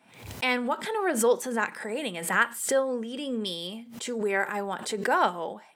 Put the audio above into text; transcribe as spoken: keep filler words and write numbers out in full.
And what kind of results is that creating? Is that still leading me to where I want to go?